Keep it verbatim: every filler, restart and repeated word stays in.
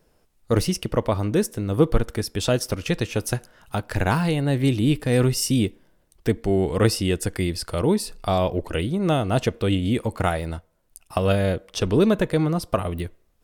Російські пропагандисти на випередки спішать строчити, що це «окраїна Великої Русі». Типу, Росія – це Київська Русь, а Україна – начебто її окраїна. Але чи були ми такими насправді?